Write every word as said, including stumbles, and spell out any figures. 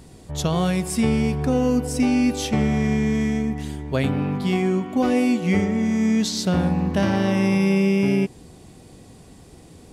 在至高之處，榮耀歸於上帝。